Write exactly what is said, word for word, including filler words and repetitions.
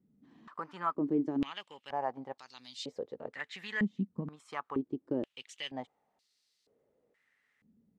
Continuă conferința anuală Cooperarea dintre Parlament și societatea civilă și Comisia Politică Externă.